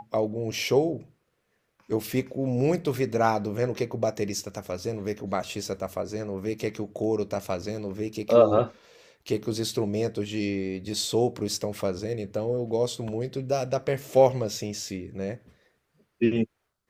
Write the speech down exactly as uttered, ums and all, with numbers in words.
algum show, eu fico muito vidrado vendo o que que o baterista tá fazendo, ver o que o baixista tá fazendo, ver o que que o coro tá fazendo, ver o que que o, Aham. que que os instrumentos de, de sopro estão fazendo. Então eu gosto muito da, da performance em si, né? Sim.